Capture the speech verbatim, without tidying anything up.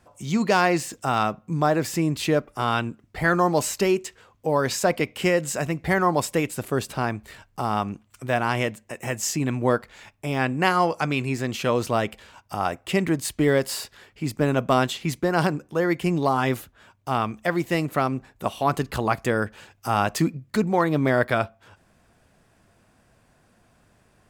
You guys uh, might have seen Chip on Paranormal State or Psychic Kids. I think Paranormal State's the first time um, that I had had seen him work. And now, I mean, he's in shows like uh, Kindred Spirits. He's been in a bunch. He's been on Larry King Live. Um, everything from The Haunted Collector uh, to Good Morning America.